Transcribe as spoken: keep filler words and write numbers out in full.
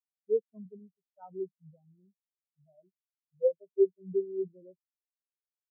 Both companies established branding while Waterford continued with its